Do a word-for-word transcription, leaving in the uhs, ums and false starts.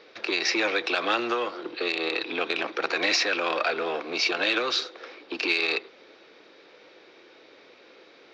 Que sigan reclamando eh, lo que nos pertenece a, lo, a los misioneros y que